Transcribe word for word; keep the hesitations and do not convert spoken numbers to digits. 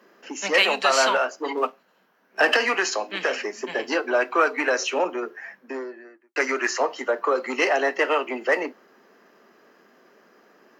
officielle. On parle à, à ce moment-là. Un caillot de sang, tout mmh. à fait. C'est-à-dire mmh. de la coagulation de, de, de caillot de sang qui va coaguler à l'intérieur d'une veine. Et